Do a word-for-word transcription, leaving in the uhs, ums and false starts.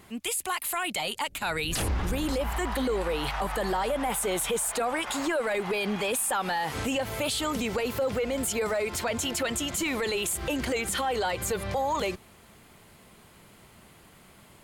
This Black Friday at Currys. Relive the glory of the Lionesses' historic Euro win this summer. The official UEFA Women's Euro twenty twenty-two release includes highlights of all